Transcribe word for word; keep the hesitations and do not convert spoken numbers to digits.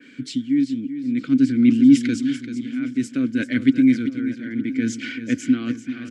to use in, in the context of the Middle East, because we have this thought that everything is authoritarian because it's not